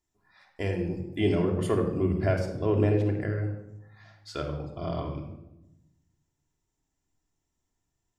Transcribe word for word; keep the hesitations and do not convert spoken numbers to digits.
And, you know, we're sort of moving past the load management era. So, um,